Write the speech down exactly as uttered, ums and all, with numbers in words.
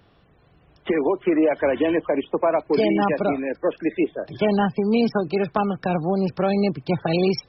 Και εγώ, κυρία Καραγιάννη, ευχαριστώ πάρα πολύ για προ... την πρόσκλησή σας. Και να θυμίσω, ο κύριος Πάνος Καρβούνης, πρώην επικεφαλής